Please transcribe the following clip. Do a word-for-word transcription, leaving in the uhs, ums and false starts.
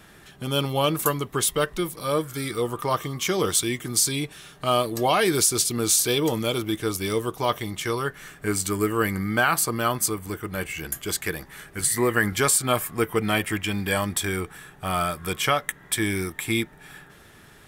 and then one from the perspective of the overclocking chiller. So you can see uh, why the system is stable, and that is because the overclocking chiller is delivering mass amounts of liquid nitrogen. Just kidding. It's delivering just enough liquid nitrogen down to uh, the chuck to keep